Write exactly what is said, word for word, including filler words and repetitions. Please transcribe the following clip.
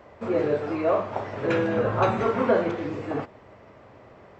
yaratıyor. Ee, aslında bu da hepimizin